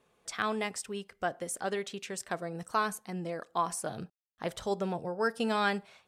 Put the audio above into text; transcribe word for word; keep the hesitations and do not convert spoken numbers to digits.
town next week, but this other teacher's covering the class and they're awesome. I've told them what we're working on.